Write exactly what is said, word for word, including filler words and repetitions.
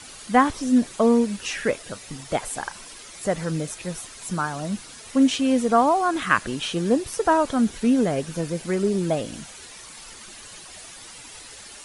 "That is an old trick of Fidessa," said her mistress, smiling. "When she is at all unhappy, she limps about on three legs as if really lame."